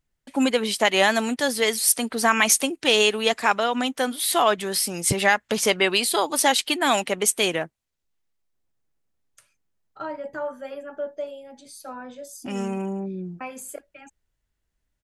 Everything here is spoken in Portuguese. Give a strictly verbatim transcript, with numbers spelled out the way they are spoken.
Comida vegetariana, muitas vezes você tem que usar mais tempero e acaba aumentando o sódio, assim. Você já percebeu isso ou você acha que não, que é besteira? Olha, talvez na proteína de soja, sim. Hum. Mas você pensa